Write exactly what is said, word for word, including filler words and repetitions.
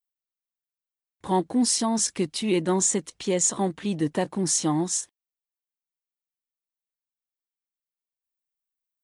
Prends conscience que tu es dans cette pièce remplie de ta conscience.